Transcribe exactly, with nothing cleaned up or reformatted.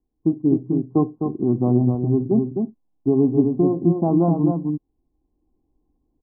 Türkiye için çok çok zorlaştırıldı. Gelecekte inşallah bunu